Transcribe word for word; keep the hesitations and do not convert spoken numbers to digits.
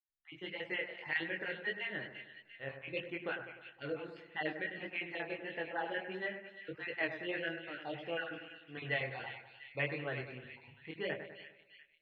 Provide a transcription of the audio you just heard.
पीछे जैसे हेलमेट रख देते हैं ना अ, टिकट के पास, अगर उस हेलमेट में कहीं जाके अगर टकरा जाती है, तो फिर एक्स्ट्रा रन अ, एक्स्ट्रा मिल जाएगा बैटिंग वाली टीम को, ठीक है?